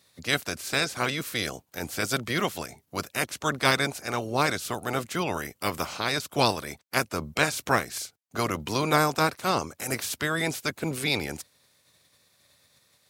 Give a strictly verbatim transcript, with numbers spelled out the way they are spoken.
A gift that says how you feel and says it beautifully, with expert guidance and a wide assortment of jewelry of the highest quality at the best price. Go to Blue Nile dot com and experience the convenience